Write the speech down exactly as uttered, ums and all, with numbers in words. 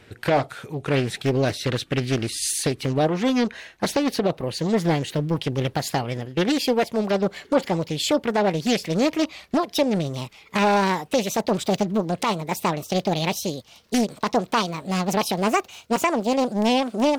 как украинские власти распорядились с этим вооружением, остается вопросом. Мы знаем, что буки были поставлены в Тбилиси в восьмом году, может, кому-то еще продавали, если нет ли, но тем не менее. Тезис о том, что этот бук был тайно доставлен с территории России и потом тайно возвращен назад, на самом деле не, не